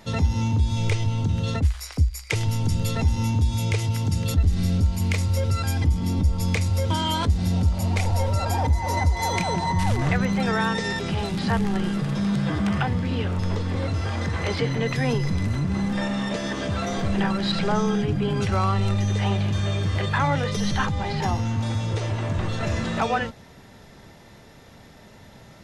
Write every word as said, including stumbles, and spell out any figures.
Everything around me became suddenly unreal, as if in a dream. And I was slowly being drawn into the painting, and powerless to stop myself. I wanted